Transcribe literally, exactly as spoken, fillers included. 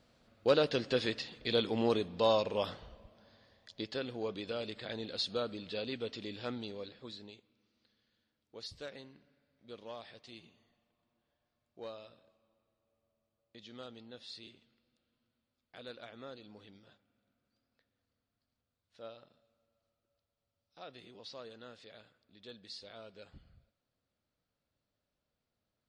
ولا تلتفت إلى الأمور الضارة لتلهو بذلك عن الأسباب الجالبة للهم والحزن، واستعن بالراحة وإجمام النفس على الأعمال المهمة. فهذه وصايا نافعة لجلب السعادة